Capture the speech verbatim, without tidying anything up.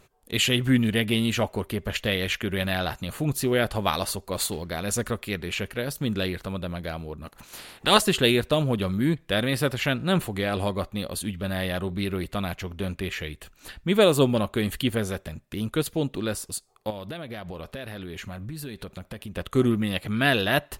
És egy bűnüregény is akkor képes teljes körűen ellátni a funkcióját, ha válaszokkal szolgál ezekre a kérdésekre. Ezt mind leírtam a Demegámornak. De azt is leírtam, hogy a mű természetesen nem fogja elhallgatni az ügyben eljáró bírói tanácsok döntéseit. Mivel azonban a könyv kifejezetten tényközpontú lesz, az a Demegáborra terhelő és már bizonyítottnak tekintett körülmények mellett